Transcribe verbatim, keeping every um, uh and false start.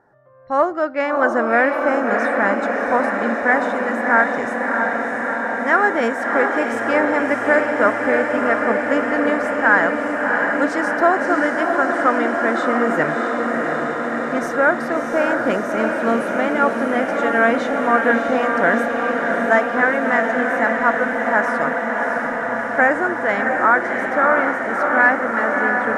Paul Gauguin was a very famous French post-impressionist artist. Nowadays, critics give him the credit of creating a completely new style, which is totally different from Impressionism. His works of paintings influenced many of the next generation modern painters like Henri Matisse and Pablo Picasso. Present-day art historians describe him as the